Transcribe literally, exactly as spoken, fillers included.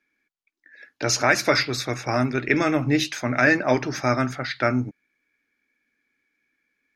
Das Reißverschlussverfahren wird immer noch nicht von allen Autofahrern verstanden.